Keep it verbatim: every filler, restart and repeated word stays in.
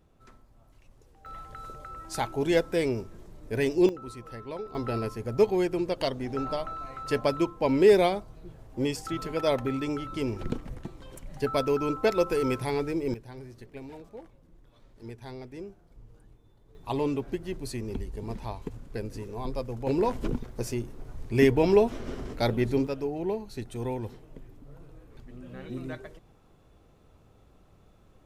Sakuria teng ring un pusi theklong amban la se ka dok we tum ta karbi tum ta cepaduk pamera mistri thekadar building gi kim cepadodun pet lote imi thangadim imi thang si cheklem long po imi thangadim alon do pigi pusi nili ke matha pensi no anta do bomlo asi le bomlo karbi tum ta do ulo si chorolo